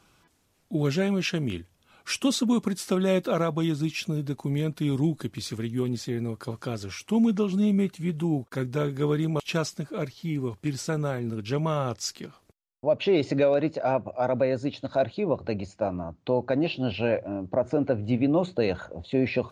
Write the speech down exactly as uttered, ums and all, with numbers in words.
Уважаемый Шамиль, что собой представляют арабоязычные документы и рукописи в регионе Северного Кавказа? Что мы должны иметь в виду, когда говорим о частных архивах, персональных, джамаатских? Вообще, если говорить об арабоязычных архивах Дагестана, то, конечно же, процентов девяносто их все еще